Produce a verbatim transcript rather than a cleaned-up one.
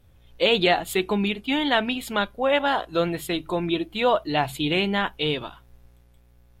Ella se convirtió en la misma cueva donde se convirtió la sirena Eva.